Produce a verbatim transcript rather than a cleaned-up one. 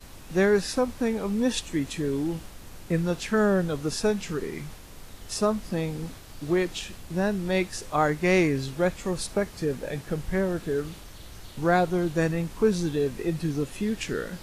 There is something of mystery, too, in the turn of the century, something which then makes our gaze retrospective and comparative rather than inquisitive into the future.